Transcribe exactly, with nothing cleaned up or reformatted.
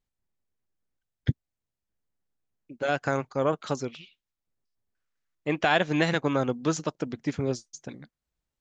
ده كان قرار قذر. انت عارف ان احنا كنا هنتبسط اكتر بكتير في المدرسه التانية.